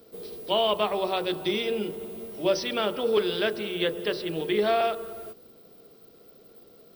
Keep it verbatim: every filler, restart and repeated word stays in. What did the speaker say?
طابع هذا الدين وسماته التي يتسم بها